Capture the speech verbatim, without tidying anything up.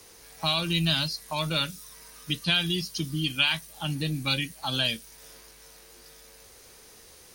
Paulinus ordered Vitalis to be racked and then buried alive.